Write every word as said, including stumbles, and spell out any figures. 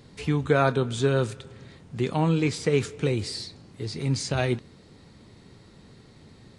Fugard observed, "The only safe place is inside